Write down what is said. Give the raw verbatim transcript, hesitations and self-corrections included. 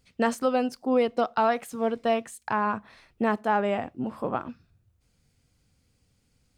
Na Slovensku je to Alex Vortex a Natálie Muchová.